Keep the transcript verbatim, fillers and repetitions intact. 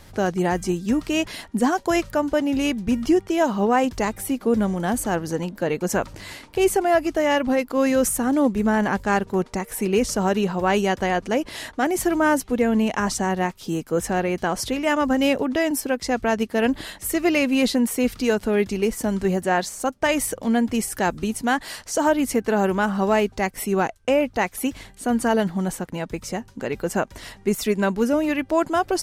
अधिराज्य युके जहाँको एक कम्पनीले विद्युतीय हवाई ट्याक्सीको नमूना सार्वजनिक गरेको छ। केही समय अघि तयार भएको यो सानो विमान आकारको ट्याक्सीले शहरी हवाई यातायातलाई मानिसहरूमाझ पुर्याउने आशा राखिएको छ र यता अस्ट्रेलियामा भने उड्डयन सुरक्षा प्राधिकरण सिभिल एभिएसन सेफ्टी अथोरिटीले सन् दुई हजार सत्ताइस उन्तिसका बीचमा शहरी क्षेत्रहरूमा हवाई ट्याक्सी वा एयर ट्याक्सी सञ्चालन हुन सक्ने अपेक्षा गरेको छ। विस्तृतमा बुझौं यो रिपोर्टमा।